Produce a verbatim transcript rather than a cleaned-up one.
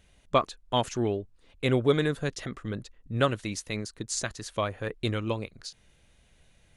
But, after all, in a woman of her temperament, none of these things could satisfy her inner longings.